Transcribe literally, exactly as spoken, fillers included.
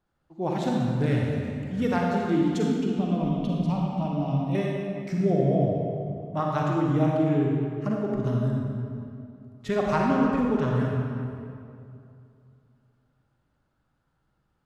하셨는데 이게 단지 일 점 육 달러와 이 점 사 달러의 규모만 가지고 이야기를 하는 것보다는 제가 반론을 펴보자면